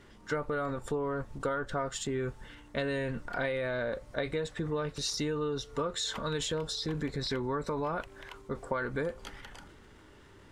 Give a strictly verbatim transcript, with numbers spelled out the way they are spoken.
drop it on the floor, guard talks to you, and then I uh, I guess people like to steal those books on the shelves too because they're worth a lot, or quite a bit.